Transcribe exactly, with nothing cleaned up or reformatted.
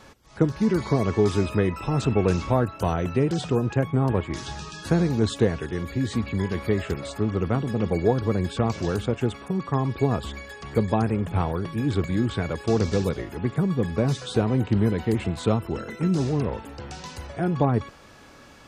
Computer Chronicles is made possible in part by Datastorm Technologies, setting the standard in P C communications through the development of award-winning software such as ProCom Plus, combining power, ease of use, and affordability to become the best-selling communication software in the world. And by